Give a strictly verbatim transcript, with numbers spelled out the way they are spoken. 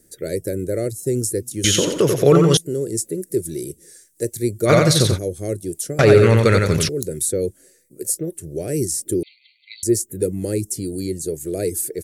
right? And there are things that you, you sort of almost know instinctively that regardless of how hard you try, you're not going to control them. So it's not wise to resist the mighty wheels of life if